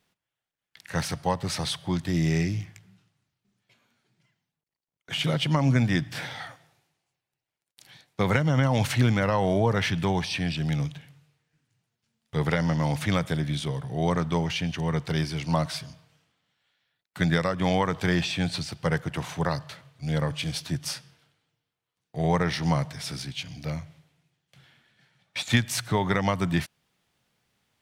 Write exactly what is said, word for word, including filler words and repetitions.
ca să poată să asculte ei. Și la ce m-am gândit? Pe vremea mea un film era o oră și douăzeci și cinci de minute. Pe vremea mea un film la televizor, o oră douăzeci și cinci, o oră treizeci maxim. Când era de o oră treizeci și cinci, se părea că te-o furat, nu erau cinstiți. O oră jumate, să zicem, da? Știți că o grămadă de